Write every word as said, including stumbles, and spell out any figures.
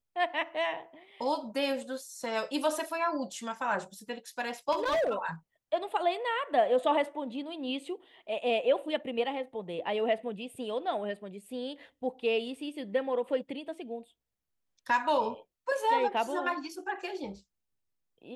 Oh, Deus do céu. E você foi a última a falar, tipo, você teve que esperar esse povo todo Não, falar. eu não falei nada. Eu só respondi no início. É, é, eu fui a primeira a responder. Aí eu respondi sim ou não. Eu respondi sim, porque isso, isso demorou, foi trinta segundos. Acabou. Pois E é, aí, vai precisar mais acabou. disso pra quê, gente?